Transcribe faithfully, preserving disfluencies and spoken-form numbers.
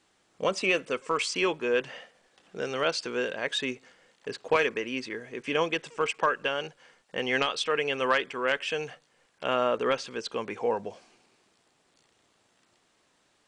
Once you get the first seal good, then the rest of it actually is quite a bit easier. If you don't get the first part done and you're not starting in the right direction, uh, the rest of it's going to be horrible.